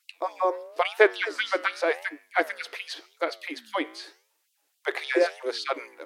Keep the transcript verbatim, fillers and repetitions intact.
Um, but I think, that's, I think, I think that's Pete's, that's Pete's point. Because all of a sudden,